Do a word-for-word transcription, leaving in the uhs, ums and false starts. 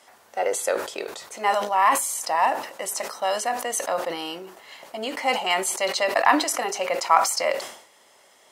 That is so cute. So now the last step is to close up this opening, and you could hand stitch it, but I'm just going to take a top stitch